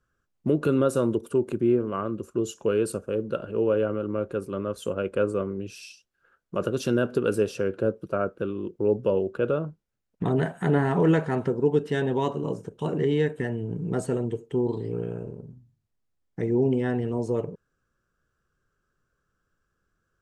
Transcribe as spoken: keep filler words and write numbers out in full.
ممكن مثلا دكتور كبير عنده فلوس كويسة فيبدأ هو يعمل مركز لنفسه هكذا. مش ما اعتقدش انها بتبقى زي الشركات بتاعت اوروبا وكده. ما انا انا هقول لك عن تجربه، يعني بعض الاصدقاء ليا كان مثلا دكتور آه، عيون يعني نظر